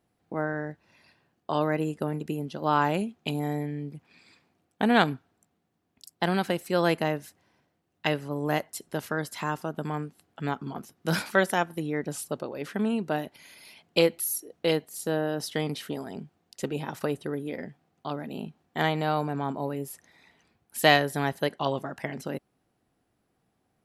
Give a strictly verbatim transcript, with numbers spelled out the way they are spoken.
we're already going to be in July, and I don't know. I don't know if I feel like I've I've let the first half of the month, I'm not month, the first half of the year just slip away from me, but it's it's a strange feeling to be halfway through a year already. And I know my mom always says, and I feel like all of our parents always